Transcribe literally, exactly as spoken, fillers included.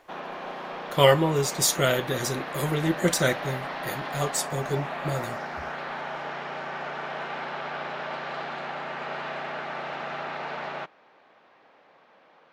Carmel is described as an overly protective and outspoken mother.